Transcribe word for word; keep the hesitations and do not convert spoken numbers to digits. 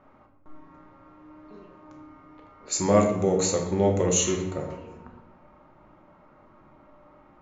смарт бокс окко прошивка